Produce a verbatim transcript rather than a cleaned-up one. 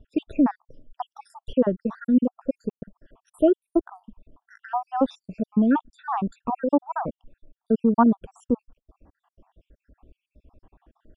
Kidnap and disappeared behind the curtain so quickly that Alyosha had not time to utter a word, so he wanted to sleep.